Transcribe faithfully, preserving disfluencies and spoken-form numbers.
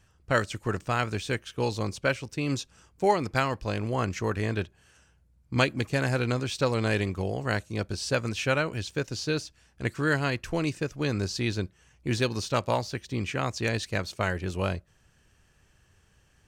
Pirates recorded five of their six goals on special teams, four on the power play, and one shorthanded. Mike McKenna had another stellar night in goal, racking up his seventh shutout, his fifth assist, and a career-high twenty-fifth win this season. He was able to stop all sixteen shots the Ice Caps fired his way.